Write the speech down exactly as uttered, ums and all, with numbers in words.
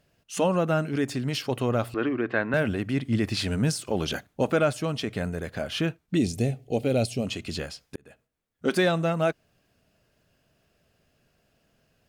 Sonradan üretilmiş fotoğrafları üretenlerle bir iletişimimiz olacak. Operasyon çekenlere karşı biz de operasyon çekeceğiz dedi. Öte yandan